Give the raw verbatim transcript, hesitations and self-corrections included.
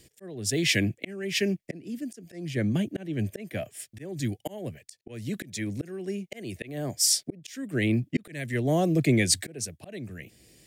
fertilization, aeration, and even some things you might not even think of. They'll do all of it, while you can do literally anything else. With TruGreen, you can have your lawn looking as good as a putting green.